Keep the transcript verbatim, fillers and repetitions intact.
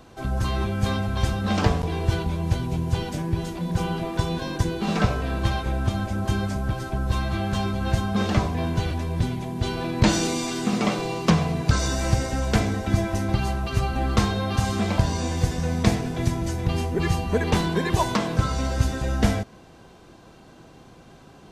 Hit it, hit it, hit it up.